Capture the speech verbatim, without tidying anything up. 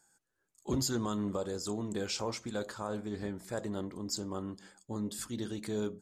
Unzelmann war der Sohn der Schauspieler Karl Wilhelm Ferdinand Unzelmann und Friederike